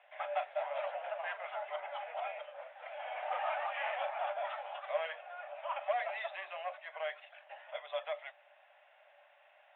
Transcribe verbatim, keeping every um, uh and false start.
Sorry. Back these days, I'll have to break. It was a different...